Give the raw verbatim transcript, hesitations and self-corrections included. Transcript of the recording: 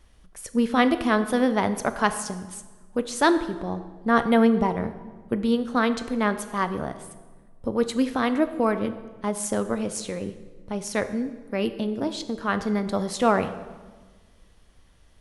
We find accounts of events or customs, which some people, not knowing better, would be inclined to pronounce fabulous, but which we find recorded as sober history by certain great English and continental historians.